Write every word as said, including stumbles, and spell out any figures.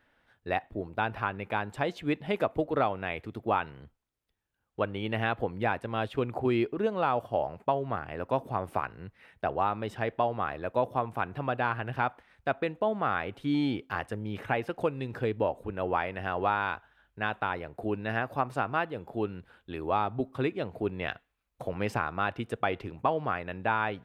และภูมิต้านทานในการใช้ชีวิตให้กับพวกเราในทุกๆวันวันนี้นะฮะผมอยากจะมาชวนคุยเรื่องราวของเป้าหมายแล้วก็ความฝันแต่ว่าไม่ใช่เป้าหมายแล้วก็ความฝันธรรมดานะครับแต่เป็นเป้าหมายที่อาจจะมีใครสักคนนึงเคยบอกคุณเอาไว้นะฮะว่าหน้าตาอย่างคุณนะฮะความสามารถอย่างคุณหรือว่าบุคลิกอย่างคุณเนี่ยคงไม่สามารถที่จะไปถึงเป้าหมายนั้นได้